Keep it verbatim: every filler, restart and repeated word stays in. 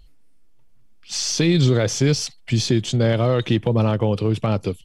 c'est du racisme, puis c'est une erreur qui est pas malencontreuse pantoute.